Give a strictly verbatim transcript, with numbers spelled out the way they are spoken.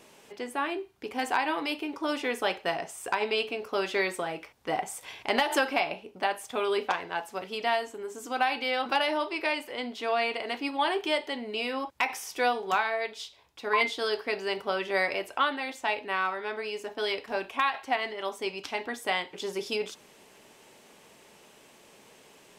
design, because I don't make enclosures like this. I make enclosures like this, and that's okay. That's totally fine. That's what he does, and this is what I do. But I hope you guys enjoyed, and if you want to get the new extra large Tarantula Cribs enclosure, it's on their site now. Remember, use affiliate code C A T ten. It'll save you ten percent, which is a huge